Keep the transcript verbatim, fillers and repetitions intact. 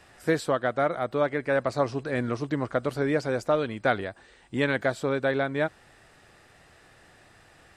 acceso a Qatar a todo aquel que haya pasado en los últimos catorce días haya estado en Italia. Y en el caso de Tailandia,